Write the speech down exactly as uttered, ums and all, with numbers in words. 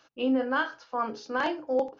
Yn 'e nacht fan snein op